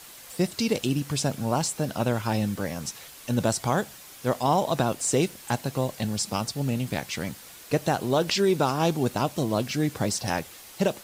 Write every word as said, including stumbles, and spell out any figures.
fifty to eighty percent less than other high-end brands. And the best part? They're all about safe, ethical, and responsible manufacturing. Get that luxury vibe without the luxury price tag. Hit up